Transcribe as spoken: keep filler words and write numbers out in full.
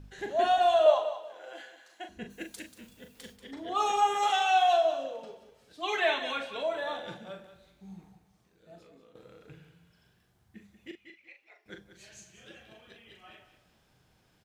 Whoa! Whoa! Slow down, boy. Slow down.